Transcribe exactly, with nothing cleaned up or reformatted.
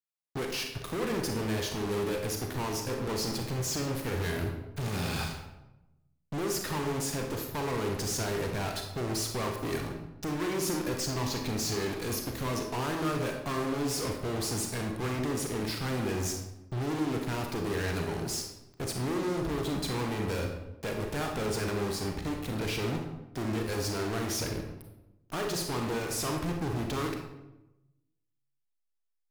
which, according to the national leader, is because it wasn't a concern for her. Miz Collins had the following to say about horse welfare. The reason it's not a concern is because I know that owners of horses and breeders and trainers really look after their animals. It's really important to remember that without those animals in peak condition, then there is no racing. I just wonder, some people who don't